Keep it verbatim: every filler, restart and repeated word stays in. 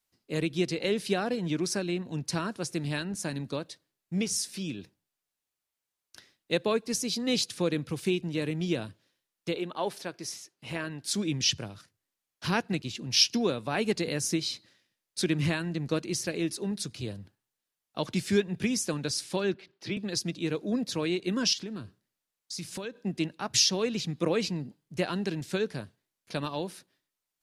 Er regierte elf Jahre in Jerusalem und tat, was dem Herrn, seinem Gott, missfiel. Er beugte sich nicht vor dem Propheten Jeremia, der im Auftrag des Herrn zu ihm sprach. Hartnäckig und stur weigerte er sich, zu dem Herrn, dem Gott Israels, umzukehren. Auch die führenden Priester und das Volk trieben es mit ihrer Untreue immer schlimmer. Sie folgten den abscheulichen Bräuchen der anderen Völker. Klammer auf,